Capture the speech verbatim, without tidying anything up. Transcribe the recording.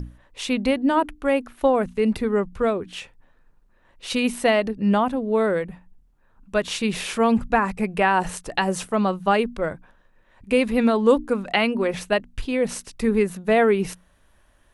She did not break forth into reproach. She said not a word, but she shrunk back aghast as from a viper, gave him a look of anguish that pierced to his very soul.